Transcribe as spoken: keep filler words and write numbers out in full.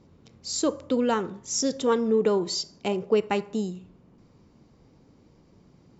Soup Tulang Szechuan Noodles and Kueh Pie Tee